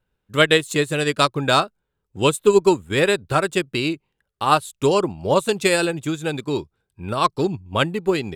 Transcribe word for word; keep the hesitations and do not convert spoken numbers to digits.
Advertise చేసినది కాకుండా వస్తువుకు వేరే ధర చెప్పి ఆ స్టోర్ మోసం చేయాలని చూసినందుకు నాకు మండిపోయింది.